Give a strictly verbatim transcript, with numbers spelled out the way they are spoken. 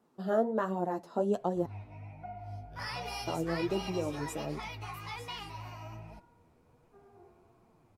هم مهارت‌های آینده بیاموزند.